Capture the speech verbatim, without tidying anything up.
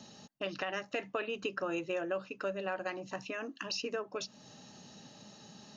El carácter político e ideológico de la organización ha sido cuestionado.